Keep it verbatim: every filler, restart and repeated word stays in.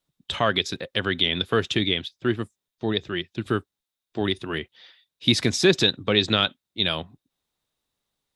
targets every game. The first two games, three for forty-three, three for forty-three. He's consistent, but he's not, you know,